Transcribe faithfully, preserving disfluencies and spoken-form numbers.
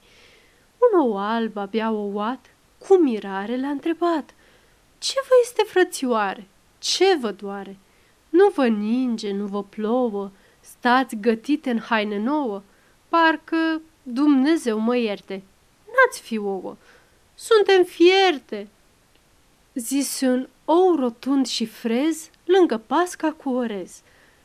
Un ou alb abia ouat, cu mirare l-a întrebat: Ce vă este, frățioare? Ce vă doare? Nu vă ninge, nu vă plouă, stați gătite în haine nouă, parcă, Dumnezeu mă ierte, n-ați fi ouă, suntem fierte. Zise un ou rotund și frez lângă pasca cu orez.